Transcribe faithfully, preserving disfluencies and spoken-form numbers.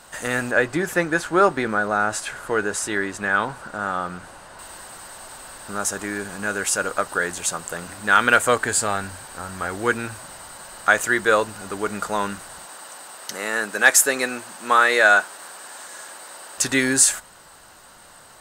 And I do think this will be my last for this series now, um, unless I do another set of upgrades or something. Now I'm going to focus on, on my wooden i three build, the wooden clone. And the next thing in my uh, to-dos